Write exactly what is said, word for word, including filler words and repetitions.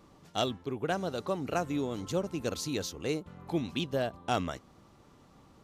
El programa de Com Ràdio amb Jordi Garcia Soler convida a